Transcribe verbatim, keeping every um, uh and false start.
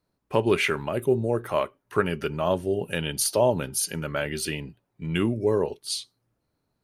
Publisher Michael Moorcock printed the novel in installments in the magazine "New Worlds".